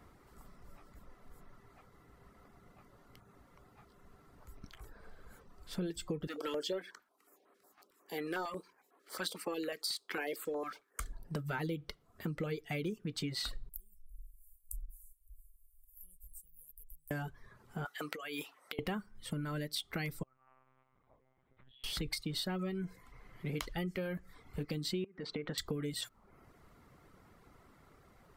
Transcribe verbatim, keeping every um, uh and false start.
So let's go to the browser, and now first of all let's try for the valid employee I D, which is, and you can see we are getting the uh, employee data. So now let's try for sixty-seven and hit enter. You can see the status code is